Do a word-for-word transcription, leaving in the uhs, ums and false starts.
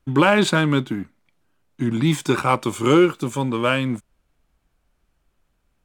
blij zijn met u. Uw liefde gaat de vreugde van de wijn